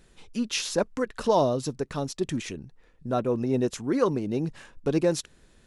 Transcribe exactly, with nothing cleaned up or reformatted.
each separate clause of the Constitution, not only in its real meaning, but against